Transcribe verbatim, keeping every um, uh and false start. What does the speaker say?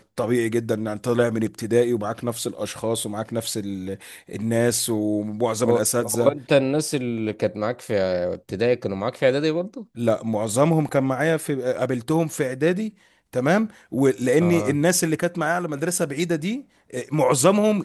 طبيعي جدا ان انت طالع من ابتدائي ومعاك نفس الاشخاص ومعاك نفس ال... الناس ومعظم هو هو الاساتذه. انت الناس اللي كانت معاك في ابتدائي كانوا معاك في اعدادي برضه؟ لا، معظمهم كان معايا في قابلتهم في اعدادي. تمام، ولان اه. الناس اللي كانت معايا على مدرسه بعيده دي، آه، معظمهم